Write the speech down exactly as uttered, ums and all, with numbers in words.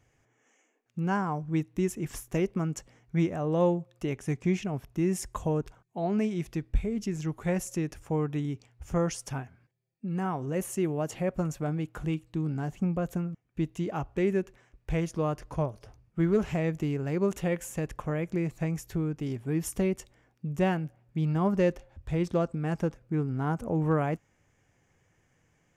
Now, with this if statement, we allow the execution of this code only if the page is requested for the first time. Now, let's see what happens when we click Do Nothing button with the updated page load code. We will have the label text set correctly thanks to the with state. Then we know that page load method will not override.